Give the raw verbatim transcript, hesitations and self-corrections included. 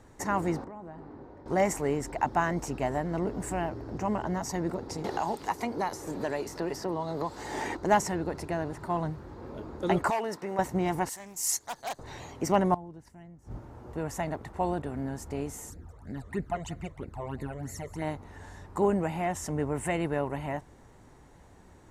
Harvey's brother, Leslie's got a band together and they're looking for a drummer, and that's how we got to, I hope, I think that's the right story, it's so long ago, but that's how we got together with Colin. Uh, and Colin's been with me ever since. He's one of my oldest friends. We were signed up to Polydor in those days, and a good bunch of people at Polydor, and they said, uh, go and rehearse, and we were very well rehearsed.